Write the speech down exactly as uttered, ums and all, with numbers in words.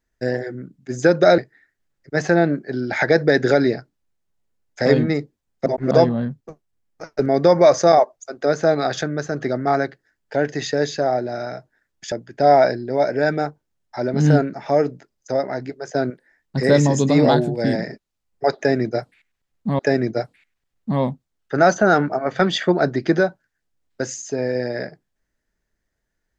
آم، بالذات بقى مثلا الحاجات بقت غالية، ايوه فاهمني؟ فالموضوع ايوه ايوه. الموضوع بقى صعب. فانت مثلا عشان مثلا تجمع لك كارت الشاشة على مش بتاع اللي هو رامة، على امم. مثلا هارد، سواء هتجيب مثلا هتلاقي اس اس الموضوع دي داخل معاك في او كتير. آه، نوع تاني ده اه تاني ده اه. فانا اصلا ما ما بفهمش فيهم قد كده. بس آه،